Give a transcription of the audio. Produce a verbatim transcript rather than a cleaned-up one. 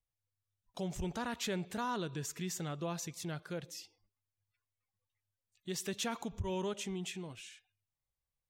confruntarea centrală descrisă în a doua secțiune a cărții este cea cu prorocii mincinoși.